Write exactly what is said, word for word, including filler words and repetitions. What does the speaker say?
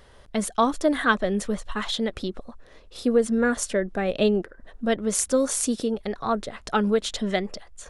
As often happens with passionate people, he was mastered by anger, but was still seeking an object on which to vent it.